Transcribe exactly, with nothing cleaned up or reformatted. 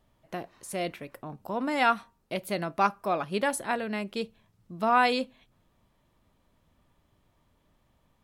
että Cedric on komea, että sen on pakko olla hidasälynenkin, vai